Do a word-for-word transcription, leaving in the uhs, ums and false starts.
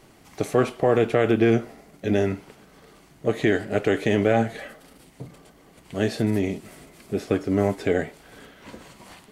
the first part I tried to do, and then look here, after I came back, nice and neat, just like the military.